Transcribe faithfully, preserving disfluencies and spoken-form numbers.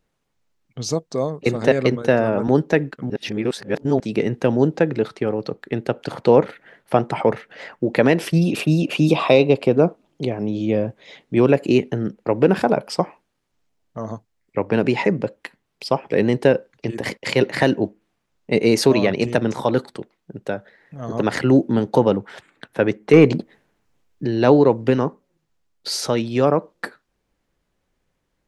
بالظبط اه، انت فهي لما انت لما منتج شميرو سيجارات نتيجة، انت منتج لاختياراتك، انت بتختار، فانت حر. وكمان في في في حاجة كده يعني، آه، بيقولك ايه، ان ربنا خلقك صح، اه ربنا بيحبك صح، لان انت انت اكيد. خل- خلقه، إيه إيه سوري، اه يعني انت من اكيد. خالقته، انت انت اه مخلوق من قبله. فبالتالي لو ربنا صيرك